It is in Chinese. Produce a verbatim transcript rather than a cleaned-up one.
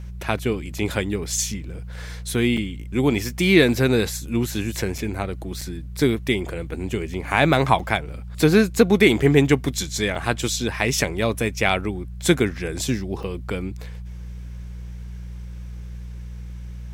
它就已经很有戏了。所以如果你是第一人称的如实去呈现它的故事，这个电影可能本身就已经还蛮好看了。只是这部电影偏偏就不止这样，它就是还想要再加入这个人是如何跟